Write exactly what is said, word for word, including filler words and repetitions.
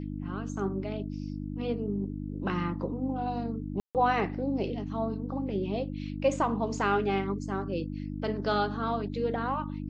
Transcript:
Đó, xong cái cái bà cũng ờ, qua cứ nghĩ là thôi không có vấn đề gì hết. Cái xong hôm sau nha, hôm sau thì tình cờ thôi, trưa đó